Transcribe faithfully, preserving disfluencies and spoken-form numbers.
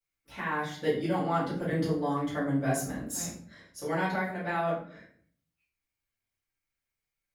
cash that you don't want to put into long-term investments. So we're not talking about